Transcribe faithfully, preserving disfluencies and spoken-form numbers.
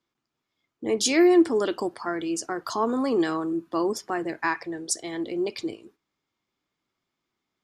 Nigerian political parties are commonly known both by their acronyms and a nickname.